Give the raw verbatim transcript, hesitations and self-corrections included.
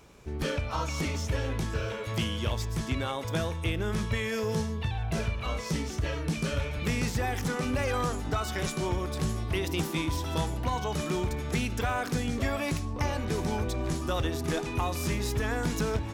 De assistenten. Wie jast die naald wel in een piel? De assistenten. Wie zegt er nee hoor, dat is geen sport, is niet vies van plas of bloed. Wie draagt een jurk en de hoed? Dat is de assistente.